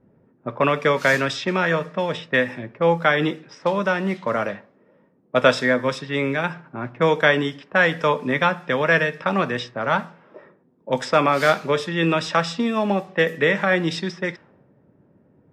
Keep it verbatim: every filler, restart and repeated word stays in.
この教会の姉妹を通して教会に相談に来られ、私がご主人が教会に行きたいと願っておられたのでしたら、奥様がご主人の写真を持って礼拝に出席、